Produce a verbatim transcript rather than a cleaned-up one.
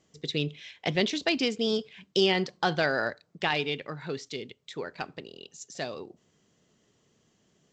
between Adventures by Disney and other guided or hosted tour companies. So